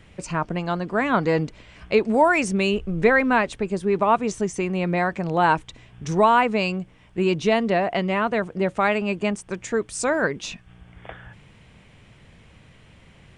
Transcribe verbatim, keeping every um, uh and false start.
what's happening on the ground. And it worries me very much because we've obviously seen the American left driving the agenda, and now they're they're fighting against the troop surge.